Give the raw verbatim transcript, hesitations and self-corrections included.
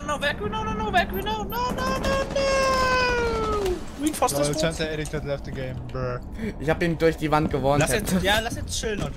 No, Valkyrie, no, no, no, Valkyrie, no, no, no, no, no! Weak Foster no, chance Eric that left the game, bruh. Ich hab ihn durch die Wand gewonnen. Lass jetzt, ja, lass jetzt chillen und